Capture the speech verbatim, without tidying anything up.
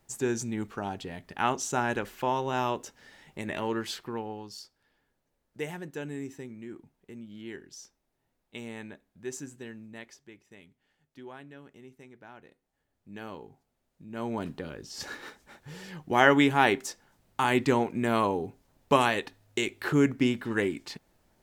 Bethesda's new project. Outside of Fallout and Elder Scrolls, they haven't done anything new in years. And this is their next big thing. Do I know anything about it? No. No one does. Why are we hyped? I don't know. But it could be great.